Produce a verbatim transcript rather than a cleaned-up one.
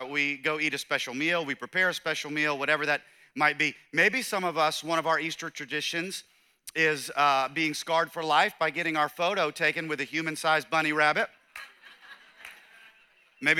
we go eat a special meal, we prepare a special meal, whatever that might be. Maybe some of us, one of our Easter traditions is uh, being scarred for life by getting our photo taken with a human-sized bunny rabbit. Maybe